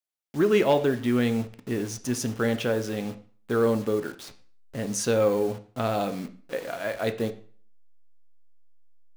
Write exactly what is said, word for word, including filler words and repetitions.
really all they're doing is disenfranchising their own voters. And so um, I, I think